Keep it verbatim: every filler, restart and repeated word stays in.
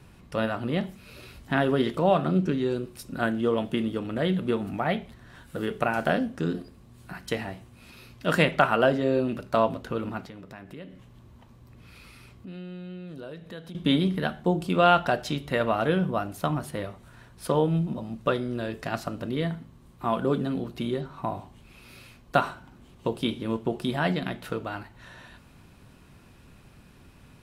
ตัวหลังนี้hai vậy có nó cứ dương vô lòng pin dùng mình đấy là vô một máy là việc pra tới cứ chạy hay ok ta lấy dương bật to một thôi làm hạt trường một tài tiết lấy tiếp bí cái đã Pokiwa kachi thevaru hoàn xong hạt xèo xôm bấm pin nơi cả sẵn tận nhé họ đôi năng ưu tía họ ta Poki nhưng mà Poki hai dương ai phơi bàn này